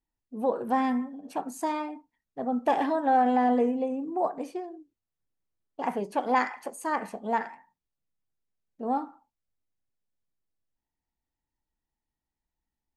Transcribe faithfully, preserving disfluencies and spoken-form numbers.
Vội vàng chọn sai là còn tệ hơn là là lấy lấy muộn đấy chứ. Lại phải chọn lại, chọn sai phải chọn lại, đúng không?